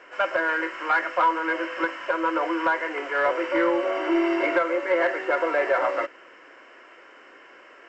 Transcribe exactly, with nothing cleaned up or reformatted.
Up there, lips like a pound and every slick on the nose like a ninja of a shoe. He's a limpy happy Chevrolet.